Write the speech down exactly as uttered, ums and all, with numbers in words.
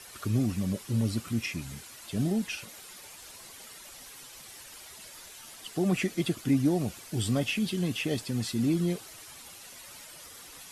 к нужному умозаключению, тем лучше. С помощью этих приемов у значительной части населения